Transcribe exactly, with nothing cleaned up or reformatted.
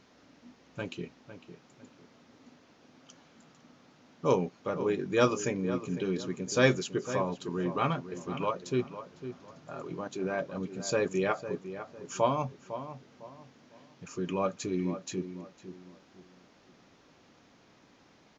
Thank you, thank you, thank you. Oh, but oh, we, the other thing the we other can do is we can save the script file to rerun it if we'd like to. Uh, we won't do that, and we can save the output file if we'd like to to